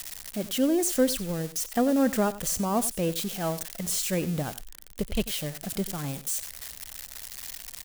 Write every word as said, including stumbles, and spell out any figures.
At Julia's first words, Eleanor dropped the small spade she held and straightened up, the picture of defiance.